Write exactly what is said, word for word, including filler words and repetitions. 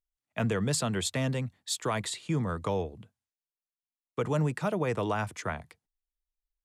and their misunderstanding strikes humor gold. But when we cut away the laugh track,